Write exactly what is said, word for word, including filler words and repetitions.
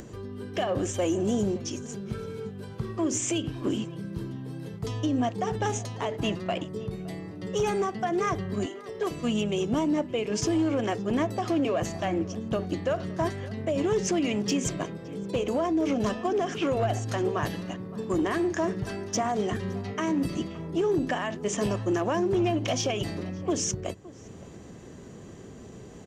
kawsayninchis kusikuy imatapas atipay yanapanakuy tukuy imaymana Peru suyu runakunata huñuwasqanchis topitoqqa Peru suyunchispa peruano runakunaq ruwasqan marka kunanqa chala anti yunka artesanokunawanmi llank'ashayku kusqa